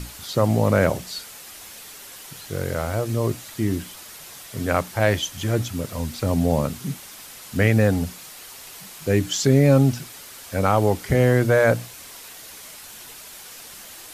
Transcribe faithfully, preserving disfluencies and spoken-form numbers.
someone else. You say, I have no excuse when I pass judgment on someone, meaning they've sinned, and I will carry that